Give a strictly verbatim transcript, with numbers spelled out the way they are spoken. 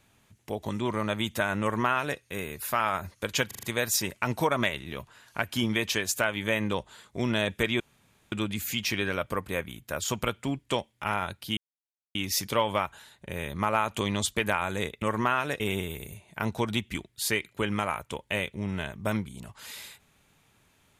può condurre una vita normale e fa per certi versi ancora meglio a chi invece sta vivendo un periodo difficile della propria vita, soprattutto a chi si trova eh, malato in ospedale normale e ancor di più se quel malato è un bambino.